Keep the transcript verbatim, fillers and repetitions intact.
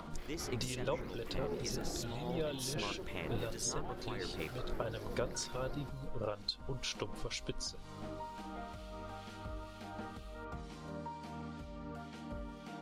Die Laubblätter sind linealisch lanzettlich mit einem ganzradigen Rand und stumpfer Spitze.